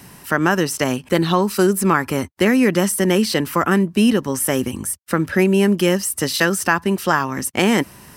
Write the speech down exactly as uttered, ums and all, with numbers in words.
For Mother's Day, then Whole Foods Market. They're your destination for unbeatable savings. From premium gifts to show-stopping flowers and